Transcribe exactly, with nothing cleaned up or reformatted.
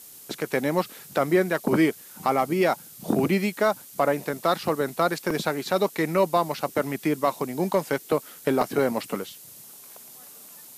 que tenemos también de acudir a la vía jurídica para intentar solventar este desaguisado que no vamos a permitir bajo ningún concepto en la ciudad de Móstoles.